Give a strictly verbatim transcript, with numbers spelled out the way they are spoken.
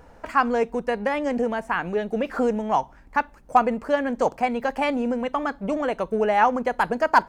ทำเลยกูจะได้เงินเธอมาสามเดือนกูไม่คืนมึงหรอกถ้าความเป็นเพื่อนมันจบแค่นี้ก็แค่นี้มึงไม่ต้องมายุ่งอะไรกับกูแล้วมึงจะตัดมึงก็ตัด